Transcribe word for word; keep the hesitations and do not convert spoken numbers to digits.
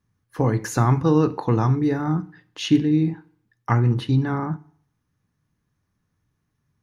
For example, Colombia, Chile, Argentina.